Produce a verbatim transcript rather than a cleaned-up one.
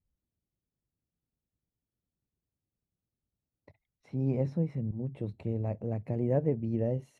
Sí, eso dicen muchos, que la, la calidad de vida es